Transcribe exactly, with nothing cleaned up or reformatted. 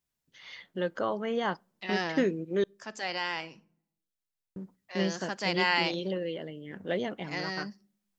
แล้วก็ไม่อยากเอนึกถึงอเข้าใจได้เออในสัตเข้าใจได้ว์ชนิดนี้เลยอะไรเงี้ยแล้วอย่างแอเอมล่ะคะอ